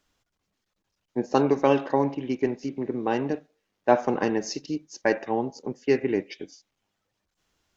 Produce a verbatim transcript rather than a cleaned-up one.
In Sandoval County liegen sieben Gemeinden, davon eine City, zwei Towns und vier Villages.